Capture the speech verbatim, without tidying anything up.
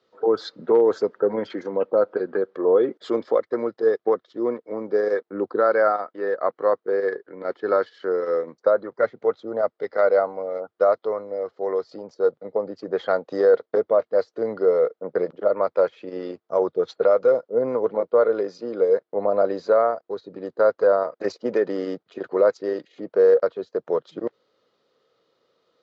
Au fost două săptămâni și jumătate de ploi. Sunt foarte multe porțiuni unde lucrarea e aproape în același stadiu ca și porțiunea pe care am dat-o în folosință în condiții de șantier pe partea stângă între Gearmata și autostradă. În următoarele zile vom analiza posibilitatea deschiderii circulației și pe aceste porțiuni.